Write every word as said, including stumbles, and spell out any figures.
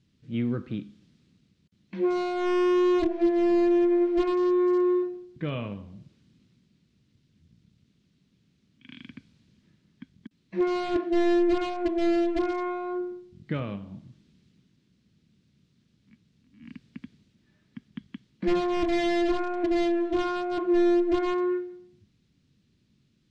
You repeat. Go. Go.